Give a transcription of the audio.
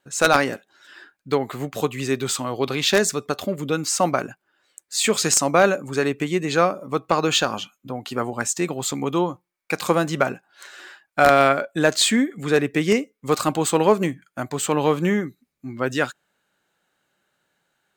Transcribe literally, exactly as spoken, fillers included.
salariale. Donc, vous produisez deux cents euros de richesse, votre patron vous donne cent balles. Sur ces cent balles, vous allez payer déjà votre part de charge. Donc, il va vous rester, grosso modo, quatre-vingt-dix balles. Euh, là-dessus, vous allez payer votre impôt sur le revenu. Impôt sur le revenu, on va dire